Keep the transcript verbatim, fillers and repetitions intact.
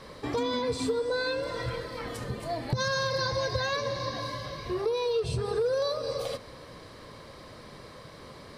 তার সমান তার অবদান নেই শুরু